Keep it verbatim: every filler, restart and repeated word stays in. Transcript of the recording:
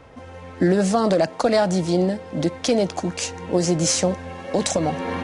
Le vin de la colère divine de Kenneth Cook aux éditions Autrement.